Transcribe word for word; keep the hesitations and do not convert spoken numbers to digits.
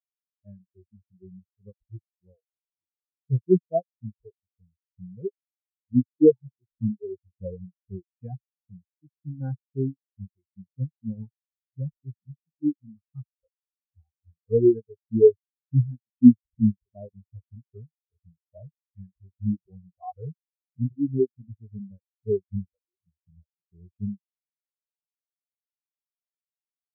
and there's nothing we must give up this role. So if that's important thing to note, we still have this fundraising element for Jeff from System Mastery, in case you don't know, Jeff was recently in the hospital. Uh, and earlier this year, he had to choose between providing health insurance for himself and his newborn daughter, and we made the decision that there was anybody in that situation